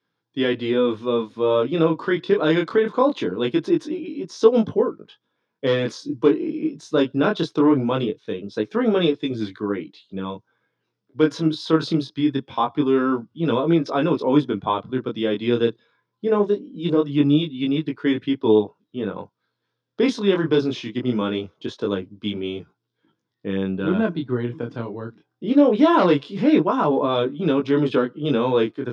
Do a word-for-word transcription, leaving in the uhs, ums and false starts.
the idea of of uh, you know creative like a creative culture. Like it's it's it's so important, and it's but it's like not just throwing money at things. Like throwing money at things is great, you know, but some sort of seems to be the popular. You know, I mean, it's, I know it's always been popular, but the idea that you know that you know you need you need the creative people. You know, basically every business should give me money just to like be me. And uh, wouldn't that be great if that's how it worked? You know, yeah, like hey, wow, uh, you know, Jeremy's dark. You know, like the